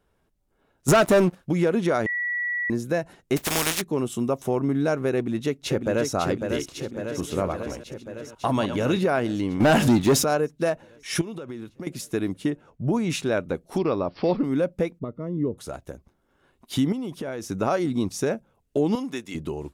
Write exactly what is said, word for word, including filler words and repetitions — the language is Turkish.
Zaten bu yarı cahilinizde etimoloji konusunda formüller verebilecek çepere sahip değil. Kusura bakmayın. Ama yarı cahilliğin verdiği cesaretle şunu da belirtmek isterim ki bu işlerde kurala, formüle pek bakan yok zaten. Kimin hikayesi daha ilginçse onun dediği doğru